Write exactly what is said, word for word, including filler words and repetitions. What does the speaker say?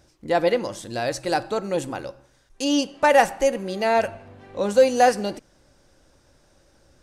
Ya veremos, la verdad es que el actor no es malo. Y para terminar, os doy las noticias.